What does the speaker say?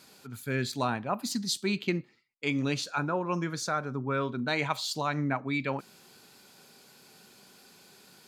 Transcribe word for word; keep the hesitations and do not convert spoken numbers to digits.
for the first line. Obviously, they're speaking English. I know they're on the other side of the world and they have slang that we don't.